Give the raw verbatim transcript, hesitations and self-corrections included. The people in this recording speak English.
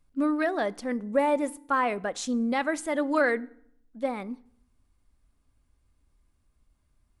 Marilla turned red as fire, but she never said a word then.